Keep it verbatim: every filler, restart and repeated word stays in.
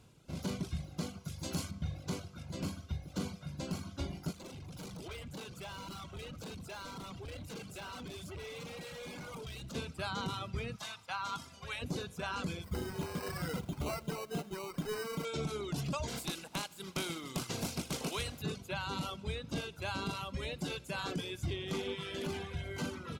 Wintertime, wintertime, wintertime is here. Wintertime, wintertime, wintertime is here. I'm loving your food, coats and hats and boots. Wintertime, wintertime, wintertime is here.